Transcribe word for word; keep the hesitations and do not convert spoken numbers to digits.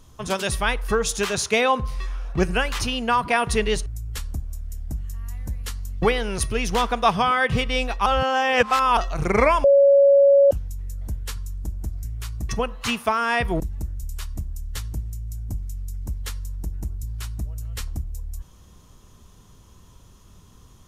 On this fight, first to the scale with nineteen knockouts in his wins. Please welcome the hard-hitting Oliver Rom. twenty-five.